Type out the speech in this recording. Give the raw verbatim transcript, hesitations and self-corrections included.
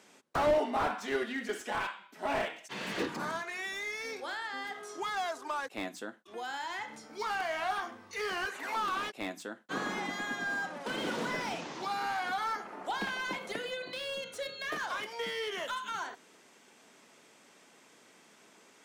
Oh, my dude, you just got pranked! Honey! What? Where's my cancer? What? Where is my cancer? I, uh, put it away! Where? Why do you need to know? I need it! Uh-uh!